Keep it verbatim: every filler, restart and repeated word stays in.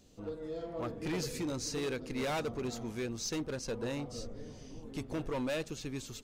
Uma crise financeira criada por esse governo sem precedentes, que compromete os serviços